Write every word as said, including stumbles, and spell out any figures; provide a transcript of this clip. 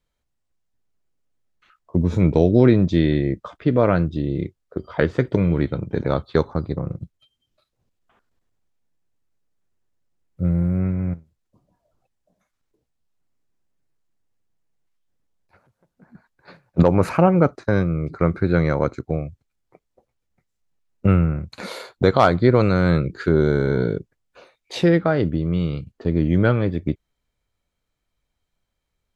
그 무슨 너구리인지 카피바라인지 그 갈색 동물이던데 내가 기억하기로는. 음, 너무 사람 같은 그런 표정이어가지고. 음, 내가 알기로는 그 칠가이 밈이 되게 유명해지기